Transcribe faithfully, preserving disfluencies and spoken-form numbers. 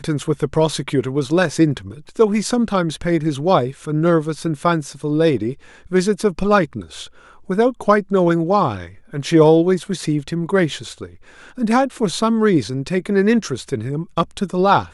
acquaintance with the prosecutor was less intimate, though he sometimes paid his wife, a nervous and fanciful lady, visits of politeness, without quite knowing why, and she always received him graciously, and had for some reason taken an interest in him up to the last.